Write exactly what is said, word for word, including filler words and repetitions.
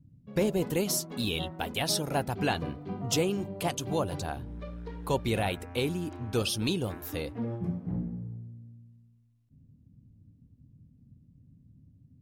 P B tres y el payaso Rataplan, Jane Cadwallader. Copyright Eli dos mil once.